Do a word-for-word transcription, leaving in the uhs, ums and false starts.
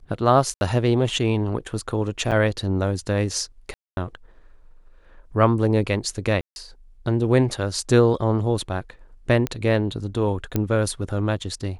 At last the heavy machine, which was called a chariot in those days, came out, rumbling against the gates, and De Winter, still on horseback, bent again to the door to converse with Her Majesty.